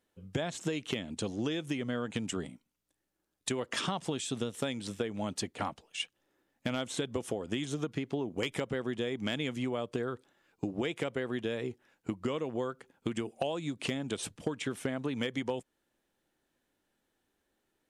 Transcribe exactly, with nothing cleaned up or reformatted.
best they can to live the American dream, to accomplish the things that they want to accomplish. And I've said before, these are the people who wake up every day, many of you out there who wake up every day, who go to work, who do all you can to support your family, maybe both